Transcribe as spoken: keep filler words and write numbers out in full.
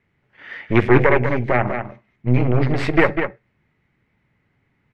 И вы, дорогие дамы, не нужны себе.